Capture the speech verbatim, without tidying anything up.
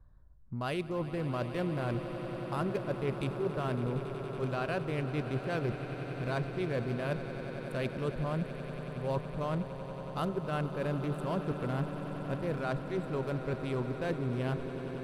MyGov ਦੇ ਮਾਧਿਅਮ ਨਾਲ ਅੰਗ ਅਤੇ ਟਿਸ਼ੂ ਦਾਨ ਨੂੰ ਹੁਲਾਰਾ ਦੇਣ ਦੀ ਦਿਸ਼ਾ ਵਿੱਚ ਰਾਸ਼ਟਰੀ ਵੈਬੀਨਾਰ, ਸਾਈਕਲੋਥੌਨ, ਵਾਕਥੌਨ, ਅੰਗ ਦਾਨ ਕਰਨ ਦੀ ਸਹੁੰ ਚੁੱਕਣਾ ਅਤੇ ਰਾਸ਼ਟਰੀ ਸਲੋਗਨ ਪ੍ਰਤੀਯੋਗਿਤਾ ਜਿਹੀਆਂ